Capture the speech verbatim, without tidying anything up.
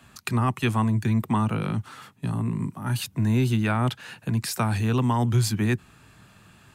knaapje van, ik denk maar uh, ja, acht, negen jaar. En ik sta helemaal bezweet.